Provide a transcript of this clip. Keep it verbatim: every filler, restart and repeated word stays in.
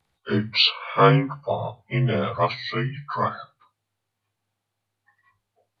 It's Hank Pop in a rusty trap.